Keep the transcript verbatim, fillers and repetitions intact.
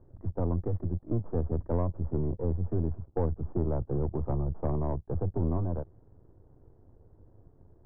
täällä on keskityt itseesi etkä lapsisi, niin ei se syyllisyys poistu sillä, että joku sanoo, että saa nauttia. Se tunne on edelleen.